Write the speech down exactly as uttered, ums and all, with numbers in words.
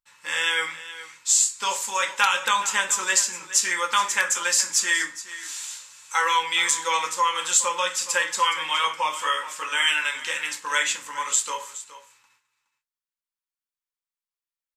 um, stuff like that. I don't tend to listen to. I don't tend to listen to our own music all the time. I just I like to take time in my iPod for for learning and getting inspiration from other stuff.